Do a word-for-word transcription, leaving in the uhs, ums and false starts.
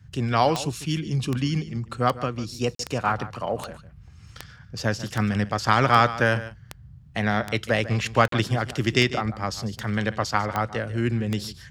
genauso viel Insulin im Körper, wie ich jetzt gerade brauche. Das heißt, ich kann meine Basalrate einer etwaigen sportlichen Aktivität anpassen. Ich kann meine Basalrate erhöhen, wenn ich